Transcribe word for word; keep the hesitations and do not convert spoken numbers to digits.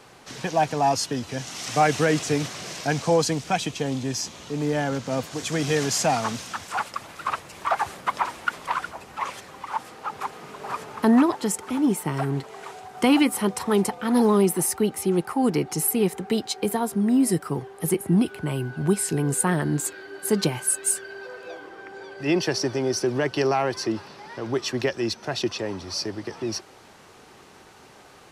A bit like a loudspeaker, vibrating and causing pressure changes in the air above, which we hear as sound. And not just any sound. David's had time to analyse the squeaks he recorded to see if the beach is as musical as its nickname, Whistling Sands, suggests. The interesting thing is the regularity at which we get these pressure changes. So we get these